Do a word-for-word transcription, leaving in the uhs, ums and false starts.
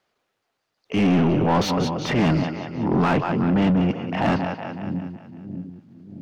It was a tent like many at